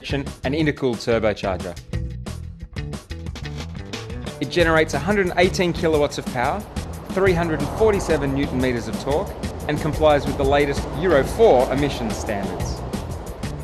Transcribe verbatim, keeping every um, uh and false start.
and intercooled turbocharger. It generates one hundred eighteen kilowatts of power, three hundred forty-seven newton meters of torque, and complies with the latest Euro four emissions standards.